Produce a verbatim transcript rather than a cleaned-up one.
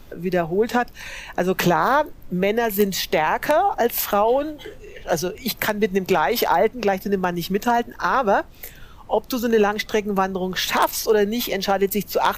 wiederholt hat. Also klar, Männer sind stärker als Frauen. Also ich kann mit einem gleich alten, gleich einem Mann nicht mithalten, aber ob du so eine Langstreckenwanderung schaffst oder nicht, entscheidet sich zu